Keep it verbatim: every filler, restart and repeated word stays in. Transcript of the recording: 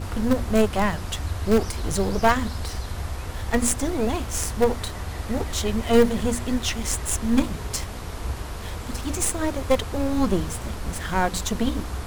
could not make out what he was all about, and still less what watching over his interests meant. But he decided that all these things had to be,